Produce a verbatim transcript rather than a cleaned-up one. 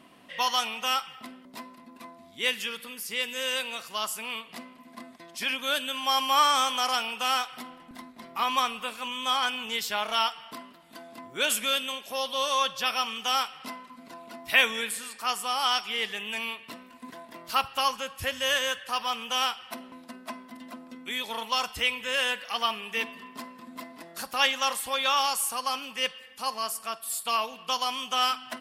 балаңда ел жұртым сенің ықласың, жүргенім аман араңда, амандығымнан не шара, өзгенің қолы жағамда, тәуелсіз қазақ елінің, тапталды тілі табанда, ұйғырлар теңдік алам деп, Қытайлар соя салам деп, таласқа түстау даламда.